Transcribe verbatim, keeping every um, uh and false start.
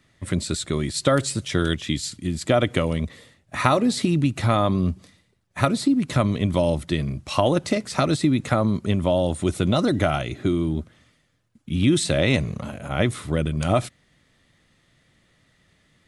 Francisco. He starts the church. He's he's got it going. How does he become? How does he become involved in politics? How does he become involved with another guy who you say, and I've read enough,